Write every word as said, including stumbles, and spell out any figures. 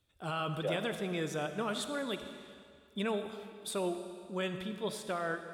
Um, but yeah. the other thing is, uh, no, I was just wondering, like, you know, so when people start